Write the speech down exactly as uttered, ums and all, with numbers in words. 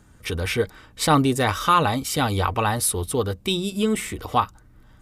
指的是上帝在哈兰向亚伯兰所做的第一应许的话。